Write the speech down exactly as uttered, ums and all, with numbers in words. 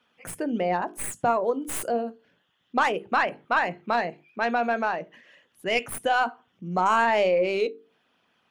sechsten März bei uns, äh, Mai, Mai, Mai, Mai, Mai, Mai, Mai, Mai, sechster Mai.